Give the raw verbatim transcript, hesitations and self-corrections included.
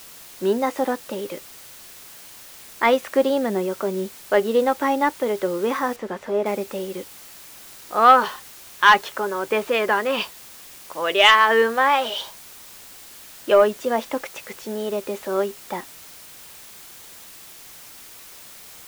みんな揃っている。アイスクリームの横に輪切りのパイナップルとウエハースが添えられている。おう、アキコのお手製だね。こりゃあうまい。陽一は一口口に入れてそう言った。